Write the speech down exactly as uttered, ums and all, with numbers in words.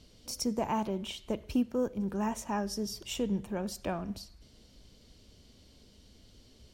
to the adage that people in glass houses shouldn't throw stones.